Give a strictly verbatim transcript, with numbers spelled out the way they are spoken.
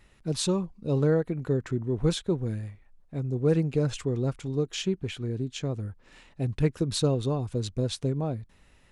And so Alaric and Gertrude were whisked away, and the wedding guests were left to look sheepishly at each other, and take themselves off as best they might.